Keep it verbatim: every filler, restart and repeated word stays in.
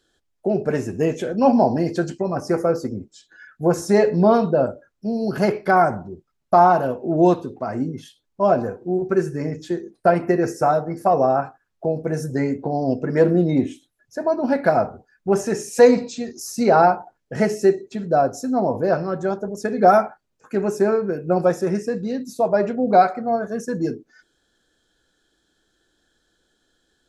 com o presidente, normalmente a diplomacia faz o seguinte: você manda um recado para o outro país. Olha, o presidente está interessado em falar com o presidente, com o primeiro-ministro. Você manda um recado. Você sente se há receptividade. Se não houver, não adianta você ligar, porque você não vai ser recebido, só vai divulgar que não é recebido.